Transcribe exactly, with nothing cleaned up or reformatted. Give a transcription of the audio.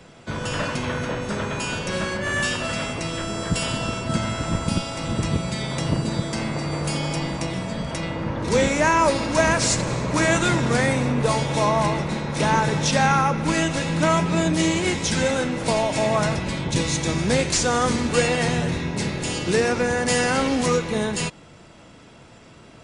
Way out west where the rain don't fall, got a job with a company drilling for oil, just to make some bread, living and working